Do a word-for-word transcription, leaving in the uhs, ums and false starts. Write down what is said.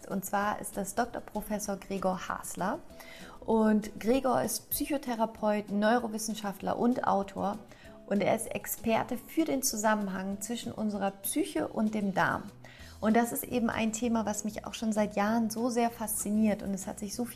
Und zwar ist das Doktor Professor Gregor Hasler. Und Gregor ist Psychotherapeut, Neurowissenschaftler und Autor. Und er ist Experte für den Zusammenhang zwischen unserer Psyche und dem Darm. Und das ist eben ein Thema, was mich auch schon seit Jahren so sehr fasziniert. Und es hat sich so viel